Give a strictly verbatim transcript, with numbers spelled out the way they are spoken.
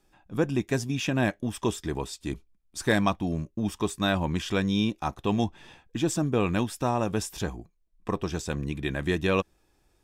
vedly ke zvýšené úzkostlivosti, schématům úzkostného myšlení a k tomu, že jsem byl neustále ve střehu, protože jsem nikdy nevěděl,